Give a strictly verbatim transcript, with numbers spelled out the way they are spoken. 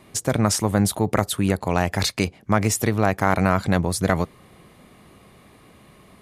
Ester na Slovensku pracují jako lékařky, magistry v lékárnách nebo zdravotnictví.